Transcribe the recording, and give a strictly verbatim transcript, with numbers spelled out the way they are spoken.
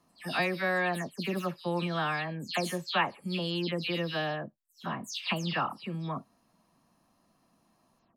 over and it's a bit of a formula and they just like need a bit of a like change up in what